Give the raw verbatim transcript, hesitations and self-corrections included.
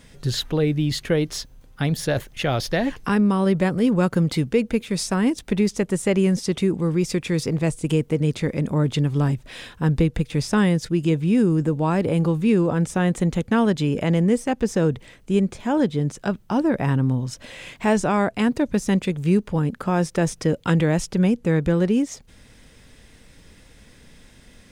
display these traits. I'm Seth Shostak. I'm Molly Bentley. Welcome to Big Picture Science, produced at the SETI Institute, where researchers investigate the nature and origin of life. On Big Picture Science, we give you the wide-angle view on science and technology. And in this episode, the intelligence of other animals. Has our anthropocentric viewpoint caused us to underestimate their abilities?